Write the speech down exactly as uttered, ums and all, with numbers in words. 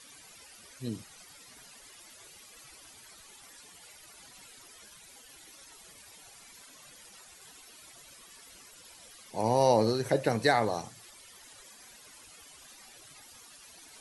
嗯。哦，还涨价了。